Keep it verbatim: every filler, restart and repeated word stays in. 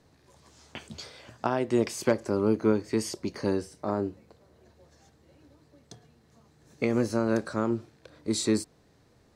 I didn't expect a look like this because on Amazon dot com it's just